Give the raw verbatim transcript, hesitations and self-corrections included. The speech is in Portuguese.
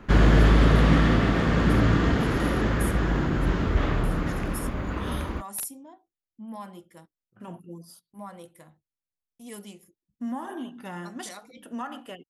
Próxima, Mónica. Não posso. Mónica. E eu digo, Mónica, mas Ok, ok. tu- Mónica,